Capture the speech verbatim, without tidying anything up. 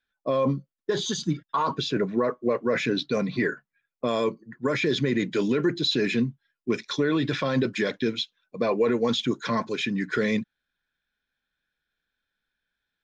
Um, that's just the opposite of ru- what Russia has done here. Uh, Russia has made a deliberate decision with clearly defined objectives about what it wants to accomplish in Ukraine.